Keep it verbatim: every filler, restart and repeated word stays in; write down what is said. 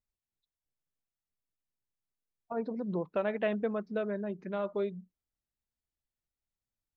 और एक तो मतलब दोस्ताना के टाइम पे मतलब है ना, इतना कोई